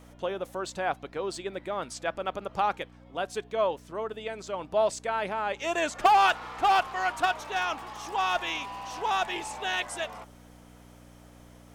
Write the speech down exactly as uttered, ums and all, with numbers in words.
play of the first half. Bagosi in the gun, stepping up in the pocket, lets it go, throw to the end zone, ball sky high. It is caught! Caught for a touchdown! Schwabe! Schwabe snags it!